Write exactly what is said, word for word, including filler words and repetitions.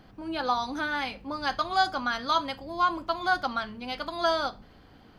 มึงอย่าร้องไห้มึงอะต้องเลิกกับมันรอบนี้กูว่ามึงต้องเลิกกับมันยังไงก็ต้องเลิก